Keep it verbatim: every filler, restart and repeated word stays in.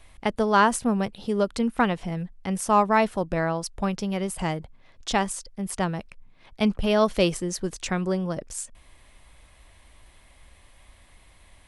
At the last moment he looked in front of him and saw rifle barrels pointing at his head, chest, and stomach, and pale faces with trembling lips.